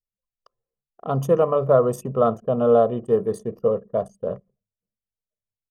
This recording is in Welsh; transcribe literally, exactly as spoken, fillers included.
Antur am ymddewis i blant gan Eleri Davies yw Troed Castell.